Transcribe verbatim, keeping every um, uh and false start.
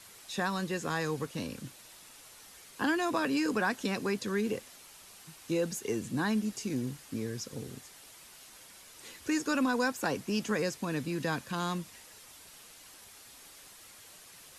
Challenges I Overcame. I don't know about you, but I can't wait to read it. Gibbs is ninety-two years old. Please go to my website, the dreas point of view dot com.